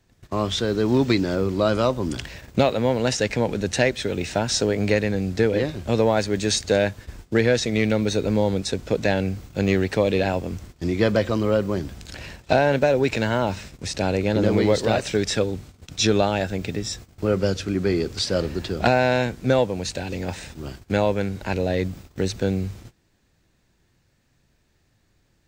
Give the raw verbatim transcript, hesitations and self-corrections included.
Oh, so there will be no live album then? Not at the moment, unless they come up with the tapes really fast so we can get in and do it. Yeah. Otherwise, we're just uh, rehearsing new numbers at the moment to put down a new recorded album. And you go back on the road when? Uh, in about a week and a half, we start again, you and then we work right through till July, I think it is. Whereabouts will you be at the start of the tour? Uh, Melbourne, we're starting off. Right. Melbourne, Adelaide, Brisbane.